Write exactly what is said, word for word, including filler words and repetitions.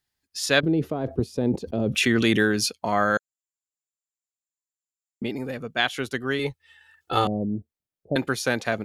seventy-five percent of cheerleaders are, meaning they have a bachelor's degree. Um, ten percent have an